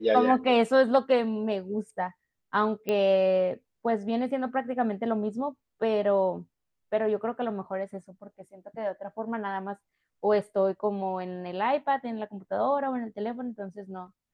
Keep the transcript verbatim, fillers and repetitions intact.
Ya, Como ya. que eso es lo que me gusta, aunque pues viene siendo prácticamente lo mismo, pero, pero yo creo que lo mejor es eso, porque siento que de otra forma nada más o estoy como en el iPad, en la computadora o en el teléfono, entonces no,